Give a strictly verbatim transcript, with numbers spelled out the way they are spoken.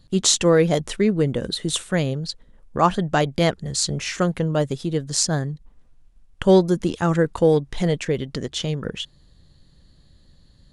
Each story had three windows whose frames, rotted by dampness and shrunken by the heat of the sun, told that the outer cold penetrated to the chambers.